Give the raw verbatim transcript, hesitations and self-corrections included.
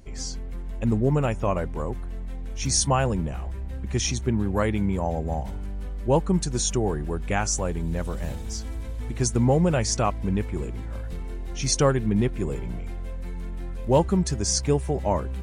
face. And the woman I thought I broke? She's smiling now, because she's been rewriting me all along. Welcome to the story where gaslighting never ends. Because the moment I stopped manipulating her, she started manipulating me. Welcome to the skillful art